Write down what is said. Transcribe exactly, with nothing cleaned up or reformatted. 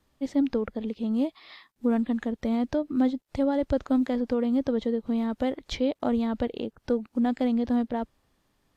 इसे हम तोड़ कर लिखेंगे, गुणनखंड करते हैं। तो मध्य वाले पद को हम कैसे तोड़ेंगे, तो बच्चों देखो यहाँ पर छः और यहाँ पर एक, तो गुना करेंगे तो हमें प्राप्त